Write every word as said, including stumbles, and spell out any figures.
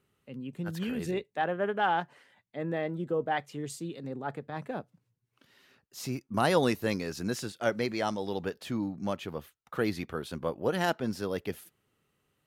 and you can That's use crazy. it, da da da da da, and then you go back to your seat and they lock it back up. See, my only thing is, and this is uh, maybe I'm a little bit too much of a crazy person, but what happens like if